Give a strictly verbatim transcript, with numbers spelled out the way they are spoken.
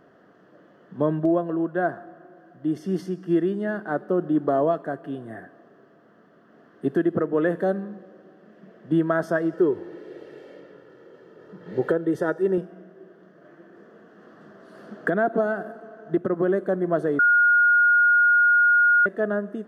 membuang ludah di sisi kirinya atau di bawah kakinya. Itu diperbolehkan di masa itu, bukan di saat ini. Kenapa diperbolehkan di masa itu? Mereka nanti